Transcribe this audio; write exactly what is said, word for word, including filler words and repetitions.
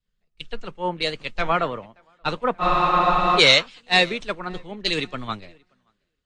கிட்டத்துல போக முடியாது, கெட்ட வாட வரும். அது கூட வீட்டுல கொண்டாந்து ஹோம் டெலிவரி பண்ணுவாங்க.